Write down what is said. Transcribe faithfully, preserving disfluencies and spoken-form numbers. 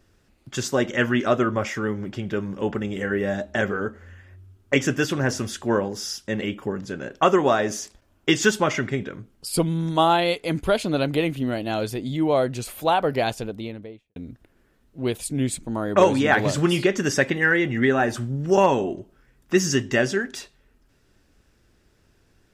just like every other Mushroom Kingdom opening area ever, except this one has some squirrels and acorns in it. Otherwise, it's just Mushroom Kingdom. So my impression that I'm getting from you right now is that you are just flabbergasted at the innovation with New Super Mario Bros. Oh, yeah, because when you get to the second area and you realize, whoa, this is a desert?